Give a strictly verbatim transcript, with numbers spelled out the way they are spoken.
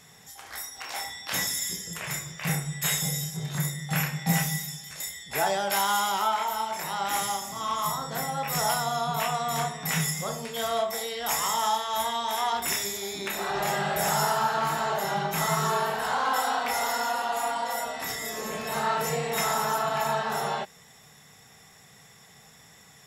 Jai Radha Madhav Kunj Bihari